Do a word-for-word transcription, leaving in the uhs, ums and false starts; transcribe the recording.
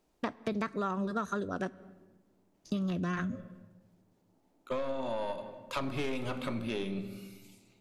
แบบเป็นนักร้องหรือเปล่าเขาหรือว่าแบบยังไงบ้างก็ทำเพลงครับทำเพลง